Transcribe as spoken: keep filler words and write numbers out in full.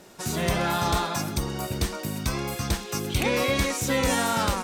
será? ¿Qué será?